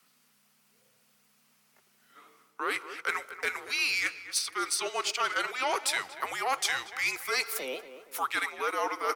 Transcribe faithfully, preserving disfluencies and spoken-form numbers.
Right? And, and we spend so much time, and we ought to, and we ought to, being thankful for getting let out of that